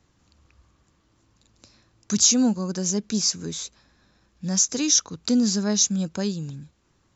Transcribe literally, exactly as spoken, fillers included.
почему когда записываюсь на стрижку ты называешь меня по имени